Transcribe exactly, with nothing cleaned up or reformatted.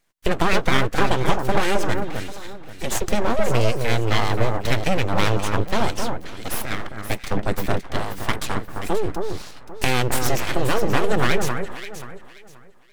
in part by having help from my husband. It's came over me and uh, we were campaigning around Trump Village with uh, Victor Woodford, uh, Thatcher, and just, no, none of the lines